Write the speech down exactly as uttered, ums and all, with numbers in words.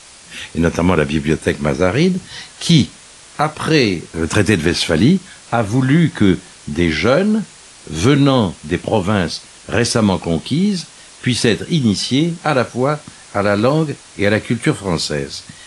et notamment la bibliothèque mazaride, qui, après le traité de Westphalie, a voulu que des jeunes venant des provinces récemment conquises puissent être initiés à la fois à la langue et à la culture française.